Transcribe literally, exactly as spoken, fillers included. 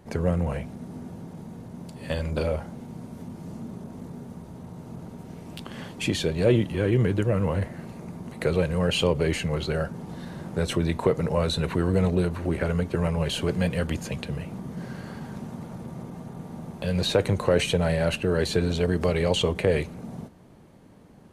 the runway. And uh, she said, yeah, you, yeah, you made the runway, because I knew our salvation was there. That's where the equipment was, and if we were going to live, we had to make the runway, so it meant everything to me. And the second question I asked her, I said, is everybody else okay?